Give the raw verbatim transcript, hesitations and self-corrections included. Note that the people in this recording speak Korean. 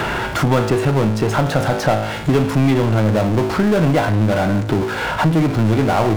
두 번째, 세 번째, 삼 차, 사 차 이런 북미 정상회담으로 풀려는 게 아닌가라는 또 한쪽의 분석이 나오고